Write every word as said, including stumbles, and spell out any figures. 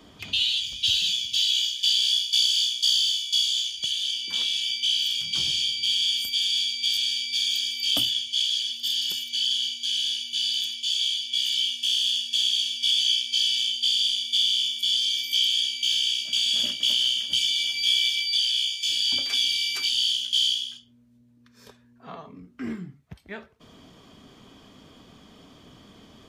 Um, yep.